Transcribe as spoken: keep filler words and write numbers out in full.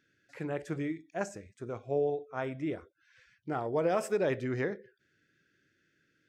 connect to the essay, to the whole idea. Now, what else did I do here?